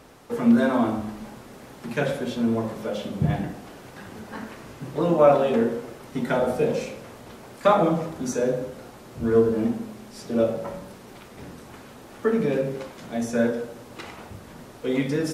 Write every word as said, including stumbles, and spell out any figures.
From then on, he catch fish in a more professional manner. A little while later, he caught a fish. "Caught one," he said, reeled it in, stood up. "Pretty good," I said, "but you did